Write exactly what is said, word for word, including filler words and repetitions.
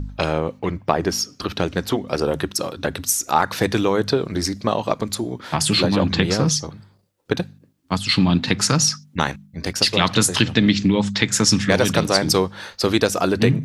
Äh, und beides trifft halt nicht zu. Also da gibt's da gibt's arg fette Leute und die sieht man auch ab und zu. Warst du schon mal in Texas? Mehr. Bitte? Warst du schon mal in Texas? Nein, in Texas. Ich glaube, das trifft nämlich nur auf Texas und Florida. Ja, das kann sein, so, so wie das alle hm. denken.